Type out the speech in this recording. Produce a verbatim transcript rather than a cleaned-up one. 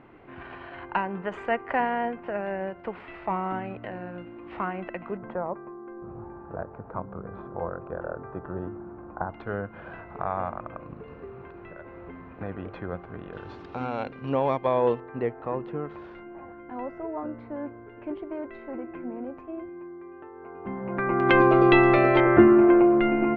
And the second, uh, to find uh, find a good job, like accomplish or get a degree after um, maybe two or three years. Uh, know about their culture. I also want to contribute to the community.